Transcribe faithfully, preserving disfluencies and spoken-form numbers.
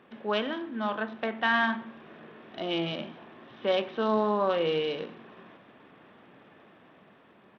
cuela, no respeta eh, sexo, eh,